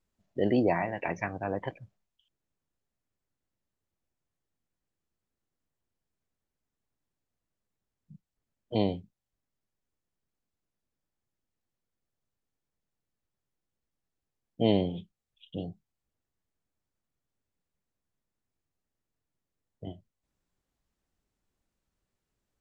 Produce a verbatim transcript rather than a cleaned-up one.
để lý giải là tại sao người ta lại thích. Ừ. Ừ. Ừ. Ừ.